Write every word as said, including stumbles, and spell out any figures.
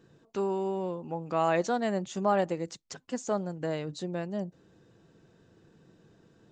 또 뭔가 예전에는 주말에 되게 집착했었는데 요즘에는